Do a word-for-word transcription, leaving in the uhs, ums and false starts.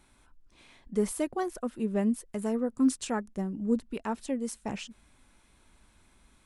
The sequence of events as I reconstruct them would be after this fashion.